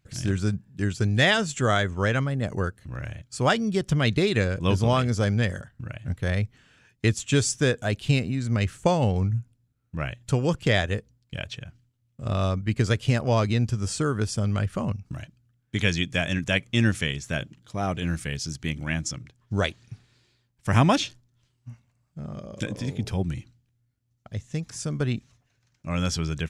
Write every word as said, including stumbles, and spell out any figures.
Right. There's a there's a N A S drive right on my network, right? So I can get to my data locally, as long as I'm there, right? Okay, it's just that I can't use my phone, right, to look at it. Gotcha. Uh, because I can't log into the service on my phone, right? Because you, that inter that interface, that cloud interface, is being ransomed, right? For how much? Uh, I think you told me. I think somebody. Or unless it was a different.